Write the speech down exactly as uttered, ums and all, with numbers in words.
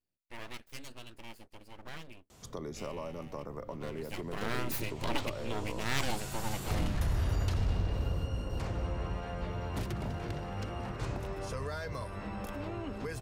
Pero a ver, ¿quiénes van a entrar a ese tercer baño? Lisää lainan tarve on neljäkymmentäviisituhatta euroa. So Raimo, where's